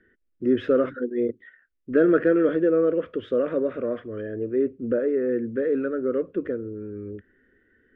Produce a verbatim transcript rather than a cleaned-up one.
دي بصراحة يعني ده المكان الوحيد اللي انا روحته بصراحة بحر احمر، يعني بقيت باقي الباقي اللي انا جربته كان